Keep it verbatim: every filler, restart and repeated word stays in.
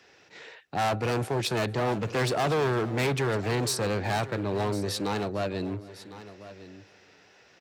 Uh, but unfortunately, I don't. But there's other major events that have happened along this nine eleven